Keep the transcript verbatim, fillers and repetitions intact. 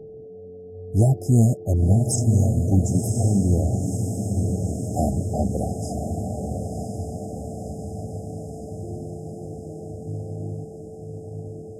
Jakie emocje budzi w tobie ten obraz?